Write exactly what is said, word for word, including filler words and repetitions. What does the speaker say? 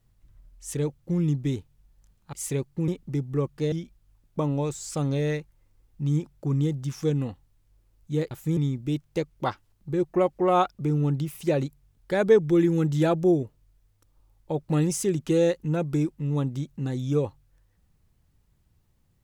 Siraikun libe, siraikun beblok kpangol sange ni koniya different yɛ afini betekpa bekula-kula beŋɔndi fyali kai beboli ŋɔndi yabo okpanyi seli kɛ na beŋɔndi nayɔ.